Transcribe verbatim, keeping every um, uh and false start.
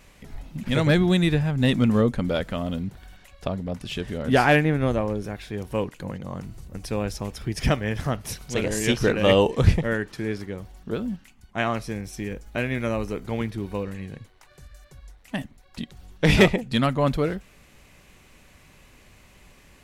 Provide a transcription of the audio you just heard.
You know, maybe we need to have Nate Monroe come back on and talk about the shipyards. Yeah, I didn't even know that was actually a vote going on until I saw tweets come in on Twitter. It's like a secret vote. Or two days ago. Really? I honestly didn't see it. I didn't even know that was a, going to a vote or anything. Man, do you, no, do you not go on Twitter?